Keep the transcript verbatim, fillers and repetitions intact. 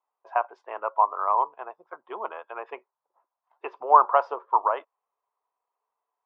have to stand up on their own, and I think they're doing it. And I think it's more impressive for Wright